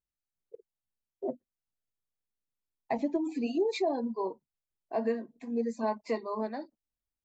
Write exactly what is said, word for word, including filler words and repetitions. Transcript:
अच्छा तुम फ्री हो शाम को? अगर तुम मेरे साथ चलो है ना।